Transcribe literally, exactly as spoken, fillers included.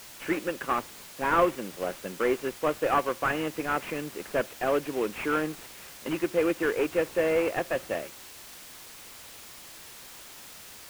Treatment costs thousands less than braces, plus they offer financing options, accept eligible insurance, and you can pay with your H S A, F S A.